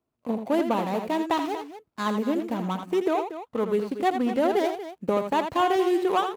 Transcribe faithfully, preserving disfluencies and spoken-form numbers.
ᱚᱠᱚᱭ ᱵᱟᱲᱟᱭ ᱠᱟᱱ ᱛᱟᱦᱮᱸ ᱟᱞᱮᱨᱮᱱ ᱠᱟᱢᱟᱠᱥᱤ ᱫᱚ ᱯᱨᱚᱵᱮᱥᱤᱠᱟ ᱵᱤᱰᱟᱹᱣ ᱨᱮ ᱫᱚᱥᱟᱨ ᱴᱷᱟᱣ ᱨᱮᱭ ᱦᱤᱡᱩᱜᱼᱟ?